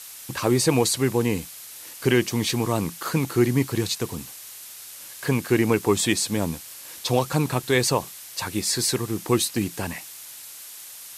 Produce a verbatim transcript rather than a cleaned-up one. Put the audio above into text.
다윗의 모습을 보니 그를 중심으로 한 큰 그림이 그려지더군. 큰 그림을 볼 수 있으면 정확한 각도에서 자기 스스로를 볼 수도 있다네.